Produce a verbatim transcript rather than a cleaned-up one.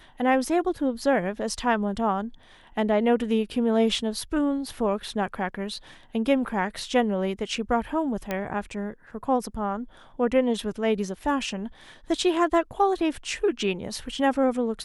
and I was able to observe, as time went on, and I noted the accumulation of spoons, forks, nutcrackers, and gimcracks generally that she brought home with her after her calls upon, or dinners with ladies of fashion, that she had that quality of true genius which never overlooks